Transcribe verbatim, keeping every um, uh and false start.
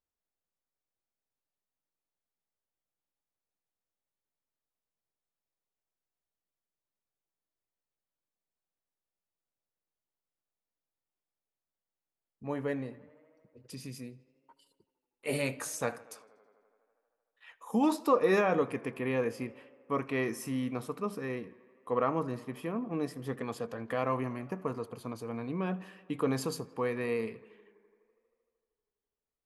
Muy bene sí, sí, sí. Exacto. Justo era lo que te quería decir, porque si nosotros, eh, cobramos la inscripción, una inscripción que no sea tan cara, obviamente, pues las personas se van a animar y con eso se puede